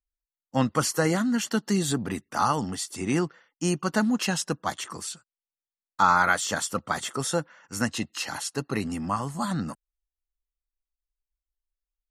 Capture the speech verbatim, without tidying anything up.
Он постоянно что-то изобретал, мастерил и потому часто пачкался. А раз часто пачкался, значит, часто принимал ванну.